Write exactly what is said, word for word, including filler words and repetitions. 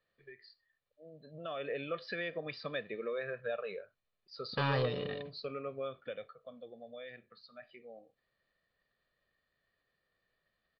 No, el, el Lord se ve como isométrico, lo ves desde arriba. Eso Ah, ya, ya, solo, ya. solo lo puedo, claro, es que cuando como mueves el personaje como